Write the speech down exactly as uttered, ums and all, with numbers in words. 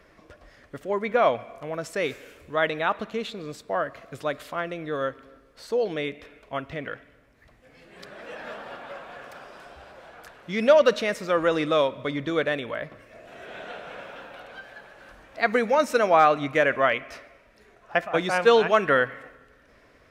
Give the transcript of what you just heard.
Before we go, I want to say, writing applications in Spark is like finding your soulmate on Tinder. You know the chances are really low, but you do it anyway. Every once in a while, you get it right. I've, but you still I, wonder,